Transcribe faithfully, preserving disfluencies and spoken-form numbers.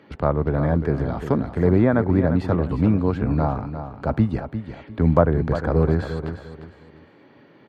para los veraneantes de la zona, que le veían acudir a misa los domingos en una capilla de un barrio de pescadores